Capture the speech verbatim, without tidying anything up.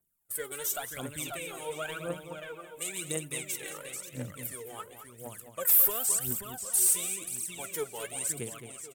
If you're gonna start competing or whatever, maybe then take steroids yeah. if you want. If you want. But first, see what your body is capable of.